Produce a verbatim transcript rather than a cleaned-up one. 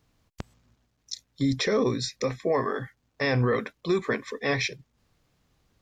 He chose the former and wrote "Blueprint for Action".